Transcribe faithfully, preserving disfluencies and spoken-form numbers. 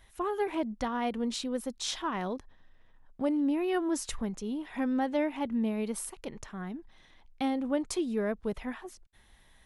father had died when she was a child. When Miriam was twenty, her mother had married a second time and went to Europe with her husband.